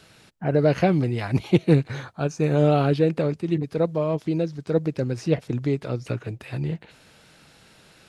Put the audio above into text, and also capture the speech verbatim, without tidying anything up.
انا بخمن يعني. اصل آه، عشان انت قلت لي بتربى، اه في ناس بتربي تماسيح في البيت قصدك انت يعني.